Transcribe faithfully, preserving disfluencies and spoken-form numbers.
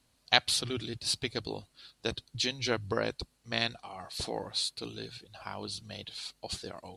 Absolutely despicable that gingerbread men are forced to live in houses made of their own.